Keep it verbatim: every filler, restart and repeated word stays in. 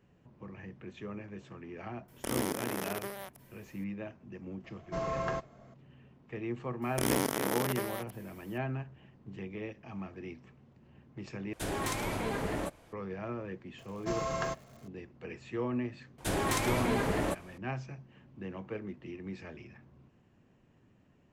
por las expresiones de solidaridad recibidas de muchos de ustedes. Quería informarles que hoy en horas de la mañana llegué a Madrid. Mi salida rodeada de episodios de presiones, de amenazas de no permitir mi salida.